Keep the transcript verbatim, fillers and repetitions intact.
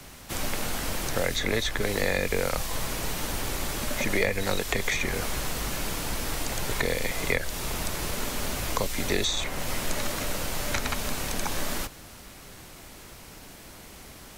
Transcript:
Alright, so let's go and add, uh, should we add another texture? Okay, yeah. Copy this.